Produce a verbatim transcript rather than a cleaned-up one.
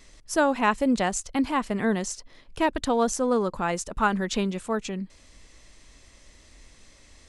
So, half in jest and half in earnest, Capitola soliloquized upon her change of fortune.